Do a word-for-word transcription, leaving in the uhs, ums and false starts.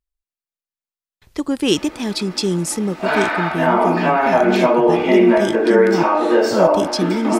Thưa quý vị, tiếp theo chương trình xin mời quý vị cùng đến với món quà âm nhạc của bạn Đinh Thị Kim Ngọc ở thị trấn Ninh